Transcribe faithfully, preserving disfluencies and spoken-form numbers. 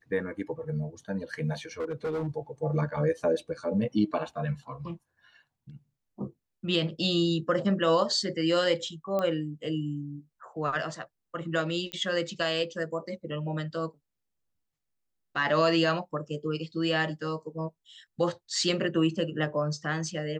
de no equipo porque me gustan y el gimnasio sobre todo un poco por la cabeza, despejarme y para estar en forma. Bien, y por ejemplo, vos se te dio de chico el, el jugar, o sea, por ejemplo, a mí yo de chica he hecho deportes, pero en un momento paró, digamos, porque tuve que estudiar y todo, como vos siempre tuviste la constancia de,